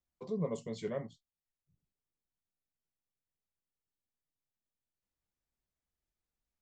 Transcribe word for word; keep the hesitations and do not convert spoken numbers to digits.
nosotros no nos pensionamos.